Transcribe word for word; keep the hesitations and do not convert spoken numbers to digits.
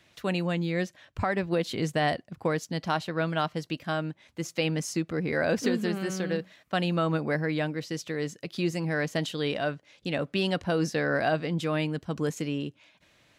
twenty-one years, part of which is that, of course, Natasha Romanoff has become this famous superhero. So mm-hmm. there's this sort of funny moment where her younger sister is accusing her essentially of, you know, being a poser, of enjoying the publicity.